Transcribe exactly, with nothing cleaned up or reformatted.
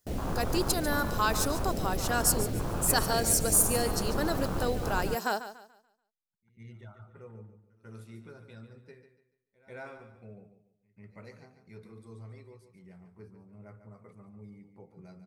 कतिचन भाषोपभाषासु सः स्वस्य जीवनवृत्तौ प्रायः Y ya, pero, pero sí, pues finalmente era como mi pareja y otros dos amigos y ya, pues no, no era una persona muy popular.